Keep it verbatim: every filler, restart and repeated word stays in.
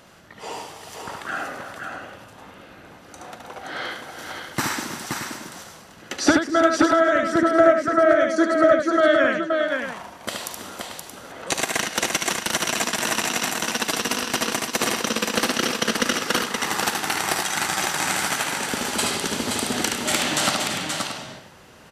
Six minutes remaining, six minutes remaining, six minutes remaining.